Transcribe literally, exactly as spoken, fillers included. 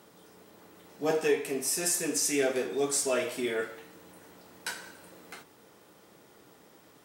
what the consistency of it looks like here.